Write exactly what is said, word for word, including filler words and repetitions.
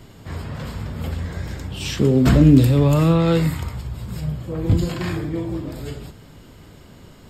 Show बंद है भाई।